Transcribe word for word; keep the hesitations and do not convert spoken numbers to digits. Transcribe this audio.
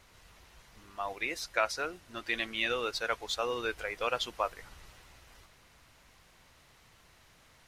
Maurice Castle no tiene miedo de ser acusado de traidor a su patria.